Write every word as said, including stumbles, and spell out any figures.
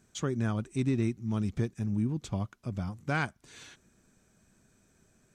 right now at eight eight eight, money pit, and we will talk about that.